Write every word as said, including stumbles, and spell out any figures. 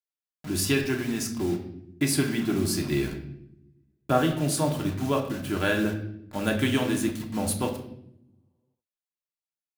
Le siège de l'UNESCO et celui de l'O C D E. Paris concentre les pouvoirs culturels en accueillant des équipements sportifs